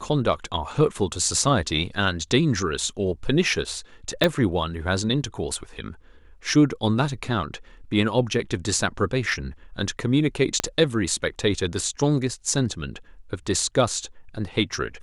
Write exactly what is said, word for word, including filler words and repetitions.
conduct are hurtful to society and dangerous or pernicious to everyone who has an intercourse with him, should on that account be an object of disapprobation and communicate to every spectator the strongest sentiment of disgust and hatred.